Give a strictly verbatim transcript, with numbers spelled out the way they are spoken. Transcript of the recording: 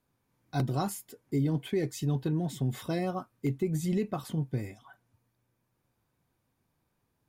Adraste, ayant tué accidentellement son frère, est exilé par son père.